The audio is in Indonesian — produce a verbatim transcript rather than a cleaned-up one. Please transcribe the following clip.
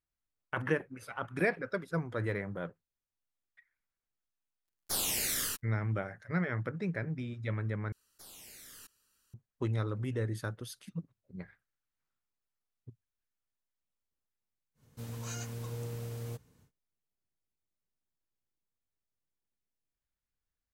Upgrade, bisa upgrade atau bisa mempelajari yang baru. Nambah, karena memang penting kan di zaman-zaman punya lebih dari satu skill. Ya.